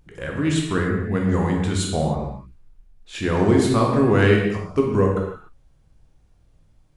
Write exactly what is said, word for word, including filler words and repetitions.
every spring when going to spawn. She always found her way up the brook.